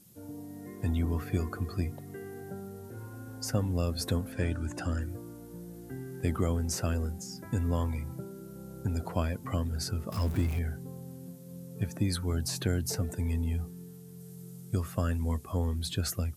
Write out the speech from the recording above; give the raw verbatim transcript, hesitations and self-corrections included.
and you will feel complete. Some loves don't fade with time. They grow in silence, in longing, in the quiet promise of I'll be here. If these words stirred something in you, you'll find more poems just like